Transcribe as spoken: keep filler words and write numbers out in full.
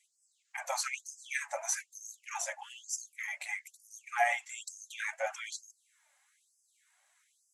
Entonces los tatuajes están aceptados que hace cosas que, que, que Haití, que la gente de todo eso.